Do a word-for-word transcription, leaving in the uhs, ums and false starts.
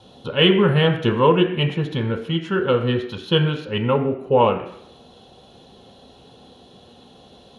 Abraham's devoted interest in the future of his descendants a noble quality.